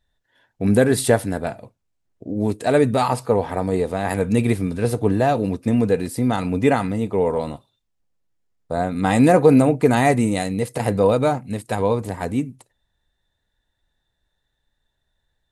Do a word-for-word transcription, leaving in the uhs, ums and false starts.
ومدرس شافنا بقى، واتقلبت بقى عسكر وحراميه، فاحنا بنجري في المدرسه كلها، واتنين مدرسين مع المدير عمالين يجروا ورانا. فمع اننا كنا ممكن عادي يعني نفتح البوابه، نفتح بوابه الحديد.